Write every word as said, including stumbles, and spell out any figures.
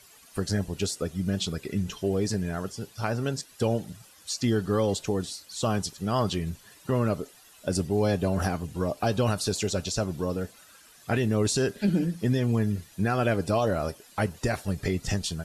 for example, just like you mentioned, like in toys and in advertisements, don't steer girls towards science and technology. And growing up as a boy, I don't have a bro, I don't have sisters. I just have a brother. I didn't notice it. Mm-hmm. And then when, now that I have a daughter, I like, I definitely pay attention.